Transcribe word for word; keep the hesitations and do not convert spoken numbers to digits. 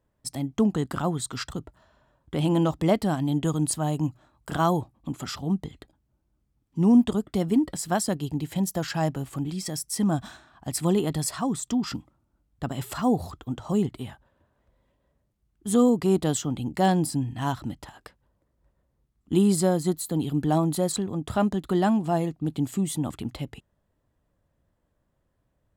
ist ein dunkelgraues Gestrüpp. Da hängen noch Blätter an den dürren Zweigen, grau und verschrumpelt. Nun drückt der Wind das Wasser gegen die Fensterscheibe von Lisas Zimmer, als wolle er das Haus duschen. Dabei faucht und heult er. So geht das schon den ganzen Nachmittag. Lisa sitzt an ihrem blauen Sessel und trampelt gelangweilt mit den Füßen auf dem Teppich.